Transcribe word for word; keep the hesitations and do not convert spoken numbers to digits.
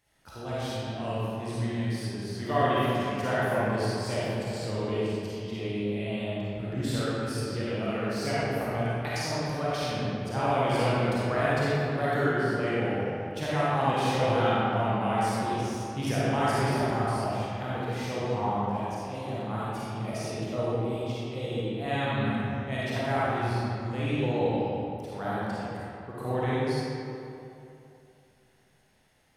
collection of his remixes. We've already featured a track from this San Francisco-based D J and producer. This is yet another sample from an excellent collection. His album is open to Brandon Records label. Check out Ahmed Shoham on MySpace. He's at myspace.com slash Ahmed Shoham. That's A M I T S H O H A M. And check out his label, Terratic Recordings.